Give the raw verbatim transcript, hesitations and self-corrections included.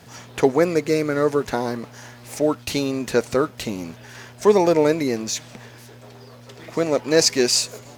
to win the game in overtime, fourteen to thirteen. For the Little Indians, Quinn Lipniscus